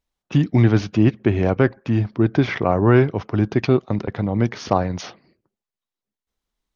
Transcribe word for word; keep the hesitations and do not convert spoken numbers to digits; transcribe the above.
Die Universität beherbergt die British Library of Political and Economic Science.